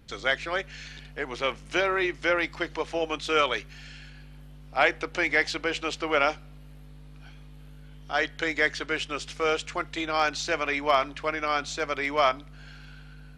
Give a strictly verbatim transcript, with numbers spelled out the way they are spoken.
Actually, it was a very, very quick performance early. Eight, the Pink Exhibitionist, the winner. Eight, Pink Exhibitionist first, twenty-nine seventy-one, twenty-nine seventy-one.